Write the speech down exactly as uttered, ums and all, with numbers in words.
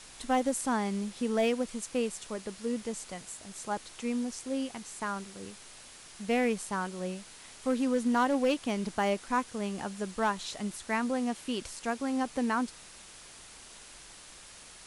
By the sun, he lay with his face toward the blue distance and slept dreamlessly and soundly, very soundly, for he was not awakened by a crackling of the brush and scrambling of feet struggling up the mountain.